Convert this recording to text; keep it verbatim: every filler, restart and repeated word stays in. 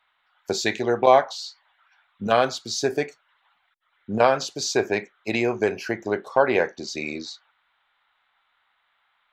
fascicular blocks, nonspecific, nonspecific idioventricular cardiac disease,